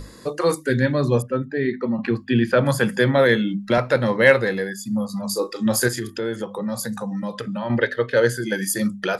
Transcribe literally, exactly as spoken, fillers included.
Nosotros tenemos bastante, como que utilizamos el tema del plátano verde, le decimos nosotros. No sé si ustedes lo conocen con otro nombre, creo que a veces le dicen